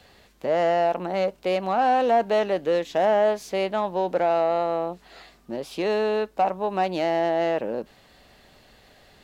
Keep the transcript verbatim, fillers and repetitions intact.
Permettez-moi, la belle, de chasser dans vos bras, monsieur, par vos manières,